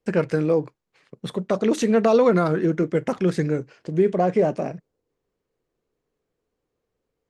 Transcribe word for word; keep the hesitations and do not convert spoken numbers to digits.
ऐसे करते हैं लोग। उसको टकलू सिंगर डालोगे ना यूट्यूब पे, टकलू सिंगर, तो बी पड़ा के आता है।